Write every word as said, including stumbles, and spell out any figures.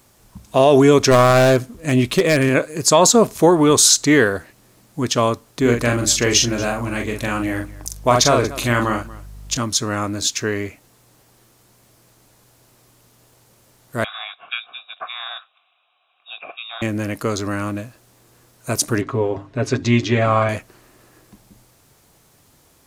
all-wheel drive, and you can. And it's also a four-wheel steer, which I'll do a demonstration of that when I get down here. Watch how the camera jumps around this tree. Right. And then it goes around it. That's pretty cool. That's a D J I